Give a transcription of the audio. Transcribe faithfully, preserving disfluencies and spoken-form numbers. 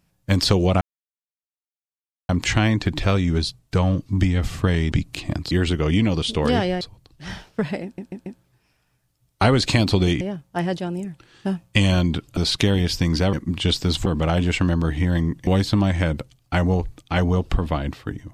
And so what I'm trying to tell you is don't be afraid to be canceled. Years ago, you know the story. Yeah, yeah. Right. I was canceled. Eight, yeah, I had you on the air. Yeah. And the scariest things ever, just this for, but I just remember hearing a voice in my head, I will, I will provide for you.